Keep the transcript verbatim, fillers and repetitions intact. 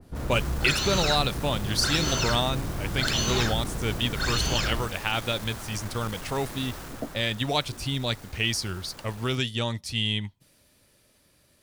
But it's been a lot of fun. You're seeing LeBron. I think he really wants to be the first one ever to have that midseason tournament trophy. And you watch a team like the Pacers, a really young team,